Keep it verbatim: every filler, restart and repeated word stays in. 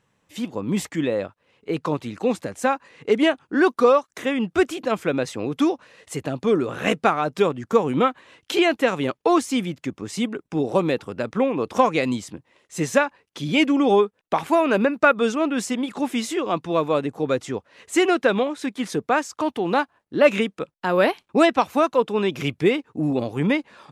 fibres musculaires. Et quand il constate ça, eh bien, le corps crée une petite inflammation autour. C'est un peu le réparateur du corps humain qui intervient aussi vite que possible pour remettre d'aplomb notre organisme. C'est ça qui est douloureux. Parfois, on n'a même pas besoin de ces micro-fissures hein, pour avoir des courbatures. C'est notamment ce qu'il se passe quand on a la grippe. Ah ouais ? Ouais, parfois, quand on est grippé ou enrhumé,